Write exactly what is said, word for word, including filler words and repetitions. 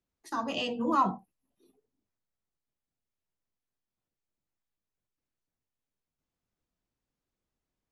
so với em đúng không?